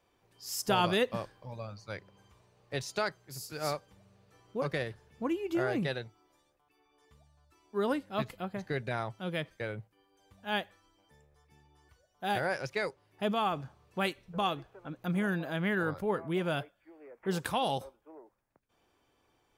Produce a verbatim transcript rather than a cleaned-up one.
Stop hold it. Oh, hold on a sec. It's stuck. It's, uh, what? Okay. What are you doing? All right, get in. Really? Okay. It's, okay. It's good now. Okay. Get in. All right. All right. All right. Let's go. Hey, Bob. Wait, Bob. I'm I'm hearing. I'm here to report. We have a. There's a call.